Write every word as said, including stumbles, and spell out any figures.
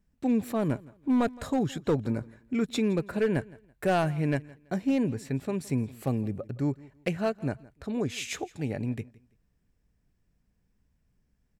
ꯄꯨꯡ ꯐꯥꯅ ꯃꯊꯧꯁꯨ ꯇꯧꯗꯅ ꯂꯨꯆꯤꯡꯕ ꯈꯔꯅ ꯀꯥ ꯍꯦꯟꯅ ꯑꯍꯦꯟꯕ ꯁꯦꯟꯐꯝꯁꯤꯡ ꯐꯪꯂꯤꯕ ꯑꯗꯨ ꯑꯩꯍꯥꯛꯅ ꯊꯃꯣꯏ ꯁꯣꯛꯅ ꯌꯥꯅꯤꯡꯗꯦ ꯫